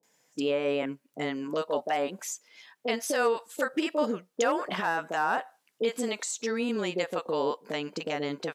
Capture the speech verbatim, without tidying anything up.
D A and, and local banks. And so for people who don't have that, it's an extremely difficult thing to get into